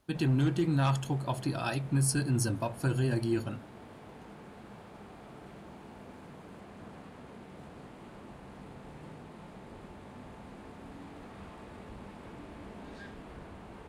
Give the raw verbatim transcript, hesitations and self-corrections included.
mit dem nötigen Nachdruck auf die Ereignisse in Simbabwe reagieren.